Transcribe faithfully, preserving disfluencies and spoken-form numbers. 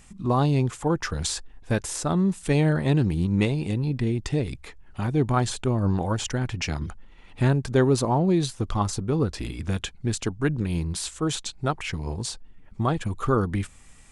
lying fortress that some fair enemy may any day take, either by storm or stratagem, and there was always the possibility that Mister Bridmain's first nuptials might occur before